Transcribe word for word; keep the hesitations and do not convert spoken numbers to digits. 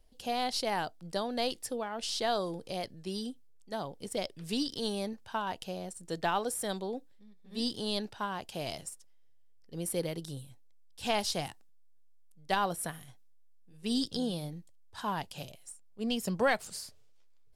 Cash App, donate to our show at the, no, it's at V N Podcast, the dollar symbol, mm-hmm. V N Podcast. Let me say that again. Cash App, dollar sign, V N Podcast. We need some breakfast.